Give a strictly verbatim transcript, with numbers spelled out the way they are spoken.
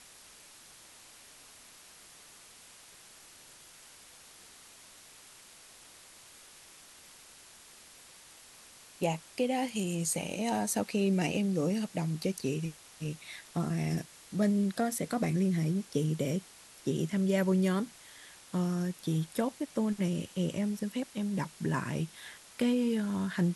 Dạ, cái đó thì sẽ ờ, sau khi mà em gửi hợp đồng cho chị thì, thì ờ, bên có sẽ có bạn liên hệ với chị để chị tham gia vô nhóm. Ờ, chị chốt cái tour này thì em xin phép em đọc lại cái ờ, hành